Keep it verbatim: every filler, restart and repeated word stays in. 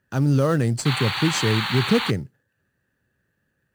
I'm learning to, to appreciate your cooking.